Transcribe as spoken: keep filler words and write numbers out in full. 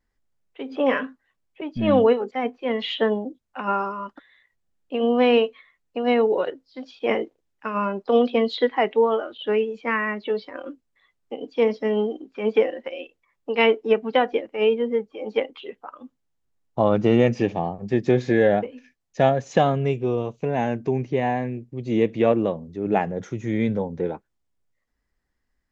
最近啊，最近嗯我有在健身啊、因为因为我之前啊、冬天吃太多了，所以现在就想嗯健身减减肥，应该也不叫减肥，就是减减脂肪。哦，减减脂肪，这就是对。像像那个芬兰的冬天，估计也比较冷，就懒得出去运动，对吧？